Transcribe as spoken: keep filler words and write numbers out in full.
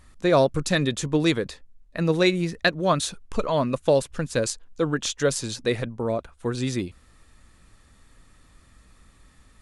They all pretended to believe it, and the ladies at once put on the false princess the rich dresses they had brought for Zizi.